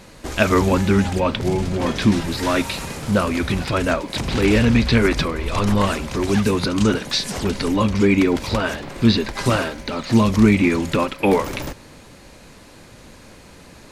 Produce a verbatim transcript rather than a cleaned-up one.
Ever wondered what World War Two was like? Now you can find out. Play Enemy Territory online for Windows and Linux with the Lug Radio clan. Visit clan dot lug radio dot org.